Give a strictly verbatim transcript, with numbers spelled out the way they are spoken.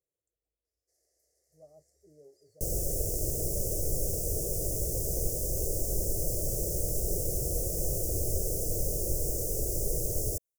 Glass eel is